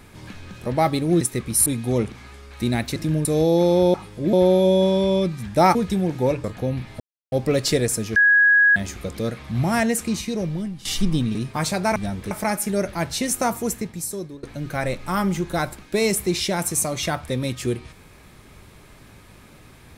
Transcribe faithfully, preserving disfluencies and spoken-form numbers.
Probabil este episodul gol din acest ultimul... Da, ultimul gol. Oricum, o plăcere să joci un jucător, mai ales că e și român și din Lille. Așadar, fraților, acesta a fost episodul în care am jucat peste șase sau șapte meciuri